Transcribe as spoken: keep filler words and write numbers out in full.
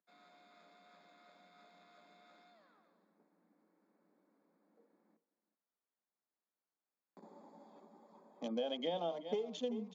And then again, on occasion,